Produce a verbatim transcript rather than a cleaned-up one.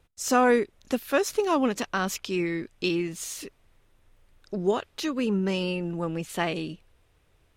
So the first thing I wanted to ask you is, what do we mean when we say